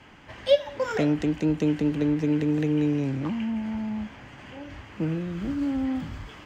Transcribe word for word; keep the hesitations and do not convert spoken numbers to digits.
Ting ting ting ting ting ting ting ting ting ting.